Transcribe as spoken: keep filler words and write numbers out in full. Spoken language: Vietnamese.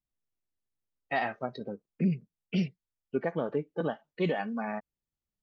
À, à khoan từ từ tôi cắt lời tí, tức là cái đoạn mà